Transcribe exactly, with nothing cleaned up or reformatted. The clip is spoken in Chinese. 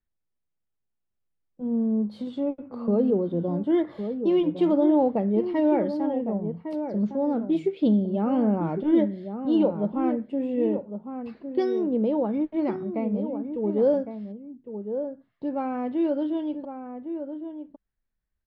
嗯，其实可以，嗯，其实我觉得，就是可以，因为这我觉得，就是个东西，我感觉因为它有点儿这个东西我感觉像那种它有点儿怎么说呢，必像那种需品一怎么说呢，必样的啦。就是需品一样你有的的啦。话，就是就是你有的话，它就是跟你没有完全是两个概念。跟你没有完全是就是我觉得，两个概念。就是我觉得，对吧？就有的时候你可对吧？就有的时候你